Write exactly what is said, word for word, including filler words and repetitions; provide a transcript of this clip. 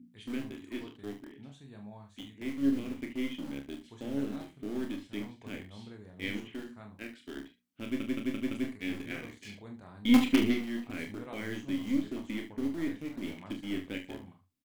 No se llamó así. Behavior modification methods fall into four distinct types: amateur, expert, habitual, and addict. Each behavior type requires the use of the appropriate technique to be effective.